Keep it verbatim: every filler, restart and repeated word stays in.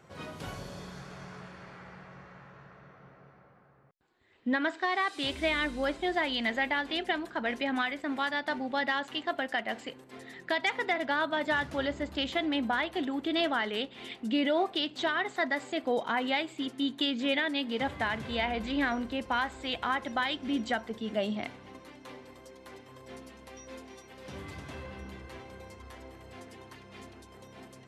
नमस्कार, आप देख रहे हैं वॉइस न्यूज। आइए नजर डालते हैं प्रमुख खबर पे हमारे संवाददाता बूबा दास की खबर कटक से। कटक दरगाह बाजार पुलिस स्टेशन में बाइक लूटने वाले गिरोह के चार सदस्य को आई आई सी पी के जेरा ने गिरफ्तार किया है। जी हां, उनके पास से आठ बाइक भी जब्त की गई है।